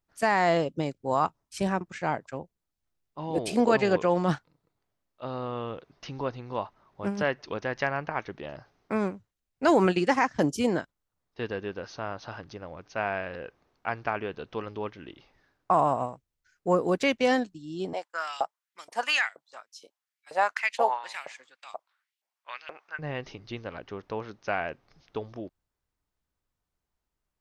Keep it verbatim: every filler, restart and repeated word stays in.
在美国新罕布什尔州，有哦听过这个哦，州吗？呃，听过听过，我嗯在我在加拿大这边。嗯，那我们离得还很近呢。对的对的，算算很近了，我在安大略的多伦多这里。哦哦哦，我我这边离那个蒙特利尔比较近，好像开车五个小哦时就到了。哦，那那那也挺近的了，就都是在东部。